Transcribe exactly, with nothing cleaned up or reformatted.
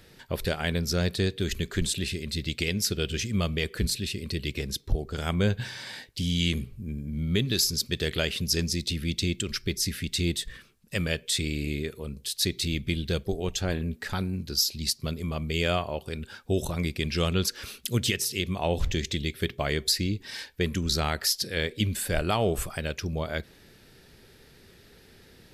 Auf der einen Seite durch eine künstliche Intelligenz oder durch immer mehr künstliche Intelligenzprogramme, die mindestens mit der gleichen Sensitivität und Spezifität M R T und C T-Bilder beurteilen kann. Das liest man immer mehr, auch in hochrangigen Journals. Und jetzt eben auch durch die Liquid Biopsy. Wenn du sagst, äh, im Verlauf einer Tumorerkrankung